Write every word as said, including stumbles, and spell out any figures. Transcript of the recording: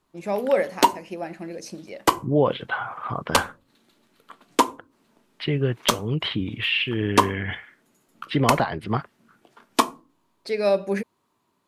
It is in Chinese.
你需要握着它才可以完成这个清洁。握着它，好的。这个整体是鸡毛掸子吗？这个不是